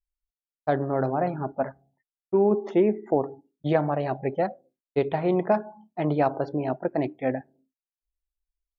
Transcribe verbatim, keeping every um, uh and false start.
Third node हमारा यहाँ पर टू थ्री फोर, ये हमारा यहाँ पर क्या डेटा है इनका, एंड ये आपस में यहाँ पर कनेक्टेड है।